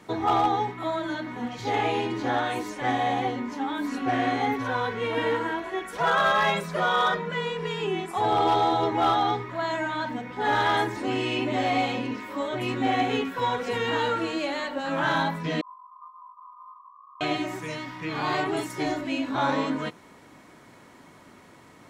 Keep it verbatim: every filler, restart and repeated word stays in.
All of the change I spent on you, spent on you. Have the time's gone, maybe it's all wrong. Where are the plans we made for we made for two? Happy ever after. I would still be home.